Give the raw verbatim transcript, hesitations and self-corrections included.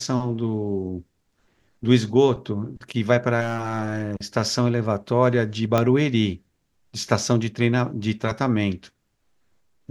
do, do esgoto que vai para a estação elevatória de Barueri, estação de, treina, de tratamento.